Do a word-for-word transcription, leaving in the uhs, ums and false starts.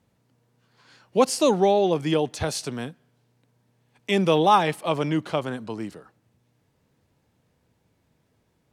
What's the role of the Old Testament in the life of a new covenant believer?